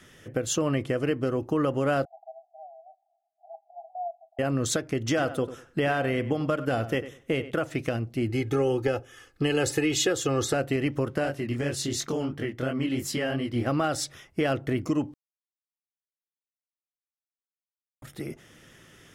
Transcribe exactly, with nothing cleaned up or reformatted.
persone che avrebbero collaborato e hanno saccheggiato le aree bombardate e trafficanti di droga. Nella striscia sono stati riportati diversi scontri tra miliziani di Hamas e altri gruppi.